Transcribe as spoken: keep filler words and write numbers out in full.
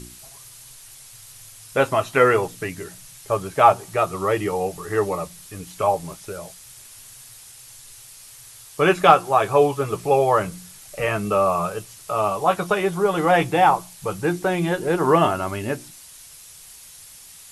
That's my stereo speaker, because it's got, got the radio over here what I've installed myself. But it's got like holes in the floor, and and uh, it's uh, like I say, it's really ragged out. But this thing, it, it'll run. I mean, it's